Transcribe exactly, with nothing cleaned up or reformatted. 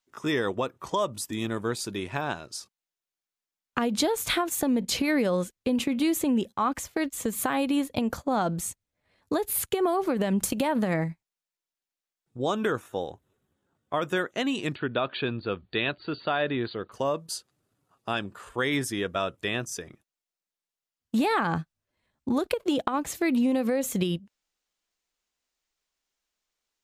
clear what clubs the university has. I just have some materials introducing the Oxford societies and clubs. Let's skim over them together. Wonderful. Are there any introductions of dance societies or clubs? I'm crazy about dancing. Yeah. Look at the Oxford University